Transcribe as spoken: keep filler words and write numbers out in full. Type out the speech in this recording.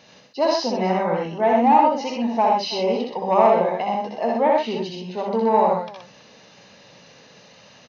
Just a memory. Right now it signified shade, water, and a refugee from the war.